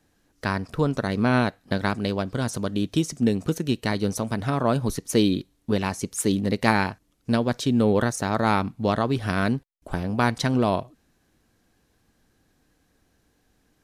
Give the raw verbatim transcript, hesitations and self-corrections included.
การท่วนไตรมาสนะครับในวันพฤหัสบดีที่สิบเอ็ดพฤศจิกายนสองพันห้าร้อยหกสิบสี่เวลา สิบสี่นาฬิกาณวัดชิโนรัสารามวรวิหารแขวงบ้านช่างหล่อ